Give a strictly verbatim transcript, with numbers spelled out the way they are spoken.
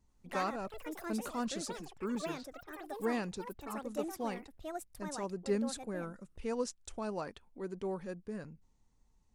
He got up, unconscious of his bruises, ran to the top of the flight, and saw the dim square of palest twilight where the door had been.